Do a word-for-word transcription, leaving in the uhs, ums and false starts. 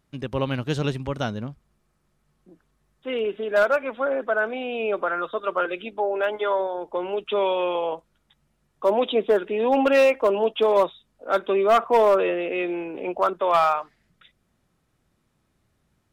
por lo menos, que eso es lo importante, ¿no? Sí, sí, la verdad que fue para mí o para nosotros, para el equipo, un año con mucho, con mucha incertidumbre, con muchos altos y bajos en, en cuanto a